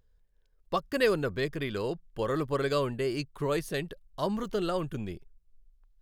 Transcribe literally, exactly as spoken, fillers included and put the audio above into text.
పక్కనే ఉన్న బేకరీలో పొరలు పొరలుగా ఉండే ఈ క్రోయిసెంట్ అమృతంలా ఉంటుంది.